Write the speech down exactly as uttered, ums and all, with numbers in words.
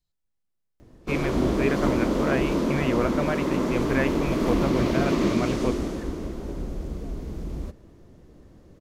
Y me puse a ir a caminar por ahí y me llevo la camarita y siempre hay como cosas bonitas a las que tomarle fotos.